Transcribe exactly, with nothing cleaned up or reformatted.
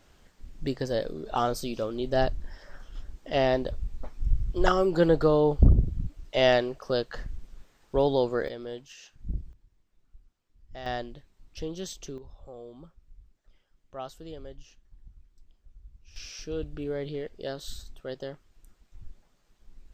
because I honestly you don't need that. And now I'm gonna go and click roll over image and change this to home. Browse for the image. Should be right here. Yes, it's right there.